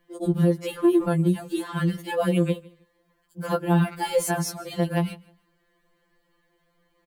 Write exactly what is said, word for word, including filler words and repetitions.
ابھرتی ہوئی منڈیوں کی حالت کے بارے میں گھبراہٹ کا احساس ہونے لگا ہے۔